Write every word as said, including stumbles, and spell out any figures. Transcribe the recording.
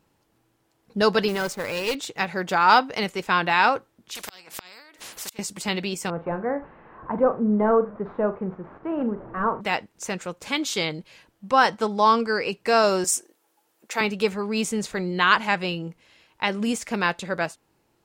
nobody knows her age at her job, and if they found out, she'd probably get fired, so she has to pretend to be so much younger. I don't know that the show can sustain without that central tension, but the longer it goes, trying to give her reasons for not having at least come out to her best